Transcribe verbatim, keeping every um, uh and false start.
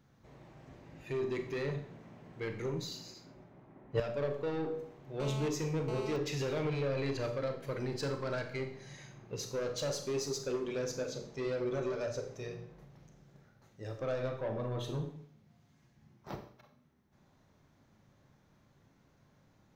फिर देखते हैं बेडरूम्स। यहाँ पर आपको वॉश बेसिन में बहुत ही अच्छी जगह मिलने वाली है, जहाँ पर आप फर्नीचर बना के उसको अच्छा स्पेस उसका यूटिलाइज कर सकते हैं या मिरर लगा सकते हैं। यहाँ पर आएगा कॉमन वॉशरूम।